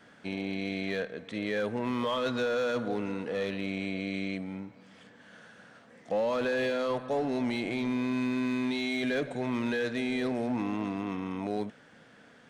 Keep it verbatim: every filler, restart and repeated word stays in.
يأتيهم عذاب أليم قال يا قوم إني لكم نذير مبين